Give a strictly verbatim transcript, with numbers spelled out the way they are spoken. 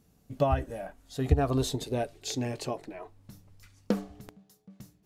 bite there. So you can have a listen to that snare top now.